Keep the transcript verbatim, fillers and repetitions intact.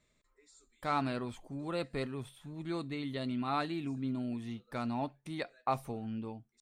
Camere oscure per lo studio degli animali luminosi, canotti a fondo.